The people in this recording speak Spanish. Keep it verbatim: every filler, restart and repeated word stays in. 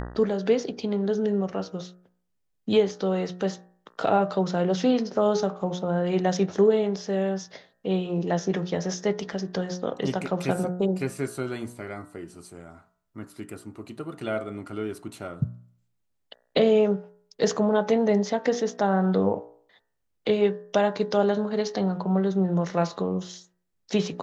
tú las ves y tienen los mismos rasgos. Y esto es pues a causa de los filtros, a causa de las influencers, eh, las cirugías estéticas y todo esto ¿Y está qué, qué es, causando que... qué es eso de la Instagram Face? O sea, ¿me explicas un poquito? Porque la verdad nunca lo había escuchado. eh, es como una tendencia que se está dando, eh, para que todas las mujeres tengan como los mismos rasgos físicos.